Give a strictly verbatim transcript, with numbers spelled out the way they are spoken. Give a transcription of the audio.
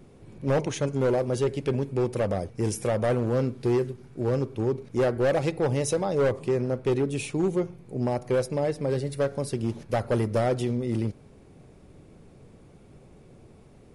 Não puxando para o meu lado, mas a equipe é muito boa o trabalho. Eles trabalham o ano todo, o ano todo, e agora a recorrência é maior, porque no período de chuva o mato cresce mais, mas a gente vai conseguir dar qualidade e limpar.